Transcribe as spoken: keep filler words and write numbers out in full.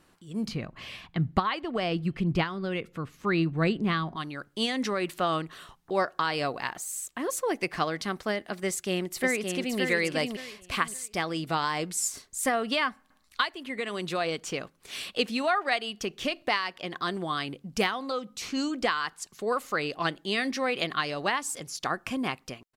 into. And by the way, you can download it for free right now on your Android phone or iOS. I also like the color template of this game. It's very, game, it's giving it's me very, very like very, pastel-y vibes. So yeah, I think you're going to enjoy it too. If you are ready to kick back and unwind, download Two Dots for free on Android and iOS and start connecting.